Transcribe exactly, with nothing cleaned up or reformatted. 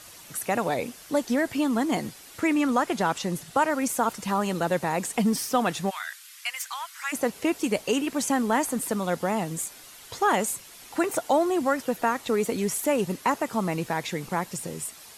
getaway, like European linen, premium luggage options, buttery soft Italian leather bags, and so much more. And it's all priced at fifty to eighty percent less than similar brands. Plus, Quince only works with factories that use safe and ethical manufacturing practices.